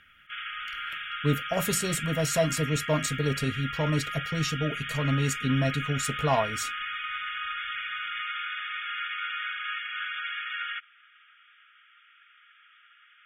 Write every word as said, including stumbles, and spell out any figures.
With officers with a sense of responsibility, he promised appreciable economies in medical supplies.